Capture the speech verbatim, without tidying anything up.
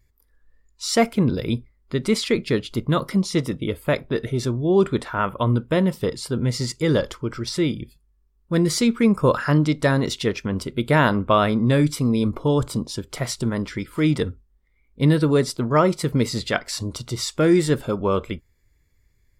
Secondly, the district judge did not consider the effect that his award would have on the benefits that Missus Illett would receive. When the Supreme Court handed down its judgment, it began by noting the importance of testamentary freedom. In other words, the right of Missus Jackson to dispose of her worldly